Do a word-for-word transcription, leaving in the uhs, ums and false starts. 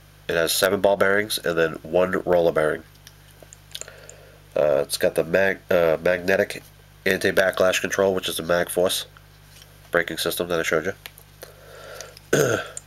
It has seven ball bearings and then one roller bearing. Uh, it's got the mag uh, magnetic anti-backlash control, which is the MagForce braking system that I showed you.